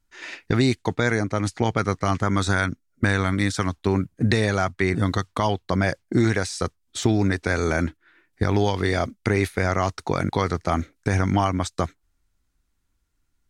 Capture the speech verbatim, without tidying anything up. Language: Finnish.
Ja viikko perjantaina sitten lopetetaan tämmöiseen meillä niin sanottuun D-läpiin, jonka kautta me yhdessä suunnitellen ja luovia briefejä ratkoen koitetaan tehdä maailmasta